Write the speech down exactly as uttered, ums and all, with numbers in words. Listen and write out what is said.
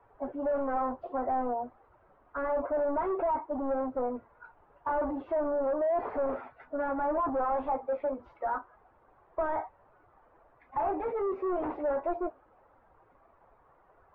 if you don't know what I am. I'm putting Minecraft videos and I'll be showing you a little too. On my mobile I have different stuff, but I have different series, you know, this is